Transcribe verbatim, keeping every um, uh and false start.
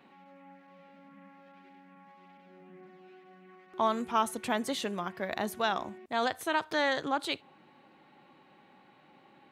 on past the transition marker as well. Now let's set up the logic.